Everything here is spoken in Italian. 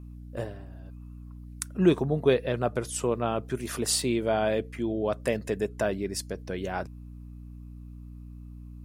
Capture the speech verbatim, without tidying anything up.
Eh, lui comunque è una persona più riflessiva e più attenta ai dettagli rispetto agli altri.